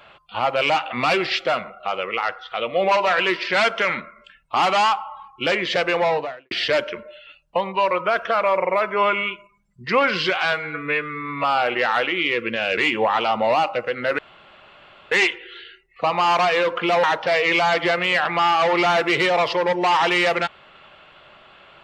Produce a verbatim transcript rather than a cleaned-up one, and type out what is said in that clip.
هذا لا ما يشتم، هذا بالعكس هذا مو موضع للشتم، هذا ليس بموضع للشتم. انظر ذكر الرجل جزءا مما لعلي بن أبي وعلى مواقف النبي، فما رأيك لو أتى إلى جميع ما أولى به رسول الله علي بن